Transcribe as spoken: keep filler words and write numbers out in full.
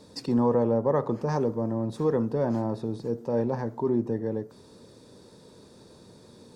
Riskinoorele varakult tähelepanu on suurem tõenäosus, et ta ei lähe kuritegelikuks.